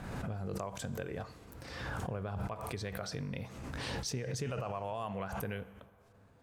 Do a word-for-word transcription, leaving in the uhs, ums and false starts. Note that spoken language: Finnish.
vähän tota oksentelin ja oli vähän pakki sekaisin, niin sillä tavalla on aamu lähtenyt